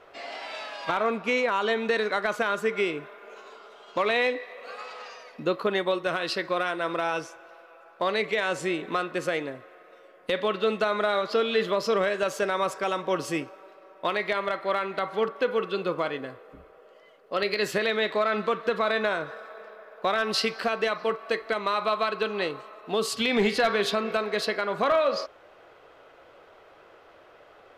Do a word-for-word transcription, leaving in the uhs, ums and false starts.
কারণ কি? আলেমদের কাছে আছে কি বলেন? দুঃখ নিয়ে বলতে হয় সে কোরআন আমরা আজ অনেকে আছি মানতে চাই না। এ পর্যন্ত আমরা চল্লিশ বছর হয়ে যাচ্ছে নামাজ কালাম পড়ছি, অনেকে আমরা কোরআনটা পড়তে পর্যন্ত পারি না। অনেকের ছেলে মেয়ে কোরআন পড়তে পারে না। কোরআন শিক্ষা দেয়া প্রত্যেকটা মা বাবার জন্যে মুসলিম হিসাবে সন্তানকে শেখানো ফরজ।